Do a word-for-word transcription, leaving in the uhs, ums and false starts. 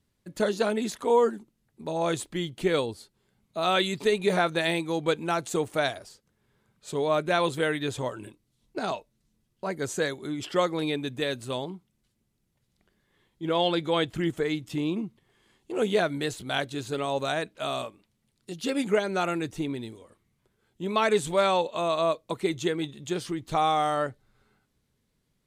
The touchdown he scored, boy, speed kills. Uh, you think you have the angle, but not so fast. So uh, that was very disheartening. Now, like I said, we were struggling in the dead zone. You know, only going three for eighteen. You know, you have mismatches and all that. Uh, is Jimmy Graham not on the team anymore? You might as well, uh, uh, okay, Jimmy, just retire.